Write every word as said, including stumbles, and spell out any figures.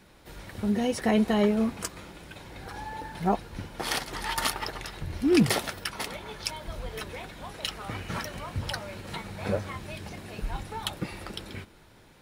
So guys, kain tayo. Rock. Hmm.